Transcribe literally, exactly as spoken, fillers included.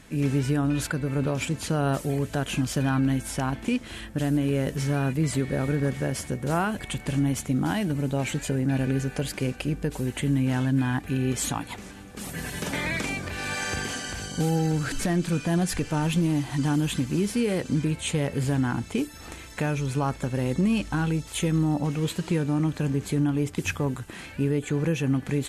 I vizionerska dobrodošlica u tačno sedamnaest sati. Vreme je za viziju Beograda dvesta dva, četrnaesti maj. Dobrodošlica u ime realizatorske ekipe koju čine Jelena i Sonja. U centru tematske pažnje današnje vizije biće zanati, kažu zlata vredni, ali ćemo odustati od onog tradicionalističkog i već uvreženog pristupa